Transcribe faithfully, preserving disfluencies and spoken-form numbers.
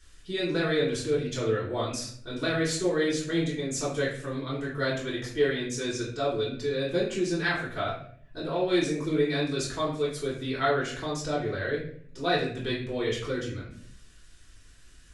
He and Larry understood each other at once, and Larry's stories, ranging in subject from undergraduate experiences at Dublin to adventures in Africa, and always including endless conflicts with the Irish constabulary, delighted the big boyish clergyman.